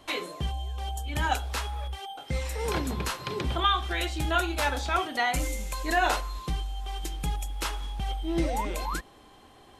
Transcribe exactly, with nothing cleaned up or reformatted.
Get up. Come on, Chris. You know you got a show today. Get up.